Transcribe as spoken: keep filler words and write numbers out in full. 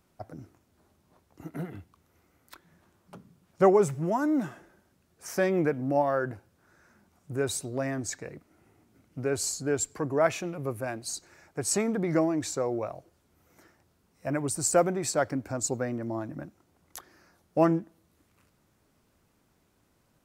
happen. There was one thing that marred this landscape, this, this progression of events that seemed to be going so well. And it was the seventy-second Pennsylvania Monument. On